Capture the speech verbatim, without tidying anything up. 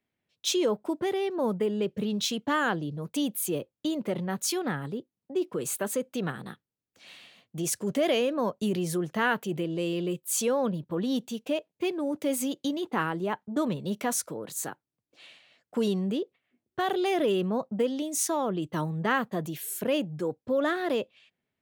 Ci occuperemo delle principali notizie internazionali di questa settimana. Discuteremo i risultati delle elezioni politiche tenutesi in Italia domenica scorsa. Quindi parleremo dell'insolita ondata di freddo polare